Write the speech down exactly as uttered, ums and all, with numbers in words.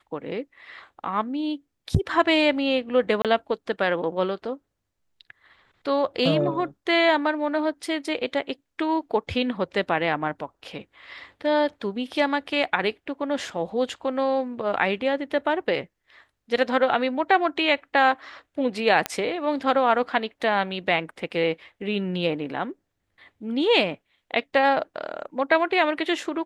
করে আমি কিভাবে আমি এগুলো ডেভেলপ করতে পারবো বলো তো? তো এই আহ, মুহূর্তে আমার মনে হচ্ছে যে এটা একটু কঠিন হতে পারে আমার পক্ষে। তা তুমি কি আমাকে আরেকটু কোনো সহজ কোনো আইডিয়া দিতে পারবে, যেটা ধরো আমি মোটামুটি একটা পুঁজি আছে এবং ধরো আরো খানিকটা আমি ব্যাংক থেকে ঋণ নিয়ে নিলাম, নিয়ে একটা আহ, মোটামুটি আমার কিছু শুরু